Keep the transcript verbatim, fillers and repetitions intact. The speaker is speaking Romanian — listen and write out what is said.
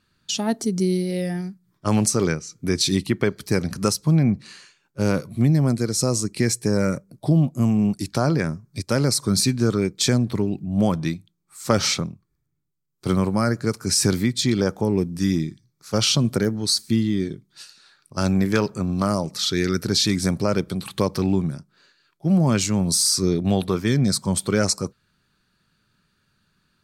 Șate de... Am înțeles. Deci echipa e puternică. Dar spune-mi, mine mă interesează chestia, cum în Italia, Italia se consideră centrul modii, fashion. Prin urmare, cred că serviciile acolo de fashion trebuie să fie la nivel înalt și ele trebuie și exemplare pentru toată lumea. Cum au ajuns moldovenii să construiască